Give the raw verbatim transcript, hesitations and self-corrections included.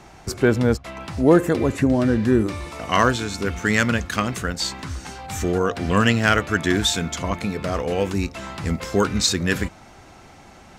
this business. Work at what you want to do. Ours is the preeminent conference for learning how to produce and talking about all the important, significant